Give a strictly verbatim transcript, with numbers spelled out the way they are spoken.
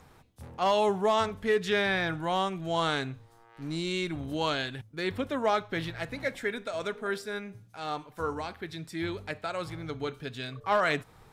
Oh, wrong pigeon. Wrong one. Need wood. They put the rock pigeon. I think I traded the other person um, for a rock pigeon too. I thought I was getting the wood pigeon. All right.